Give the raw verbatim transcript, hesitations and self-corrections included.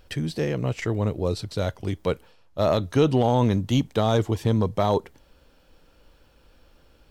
Tuesday. I'm not sure when it was exactly, but uh, a good long and deep dive with him about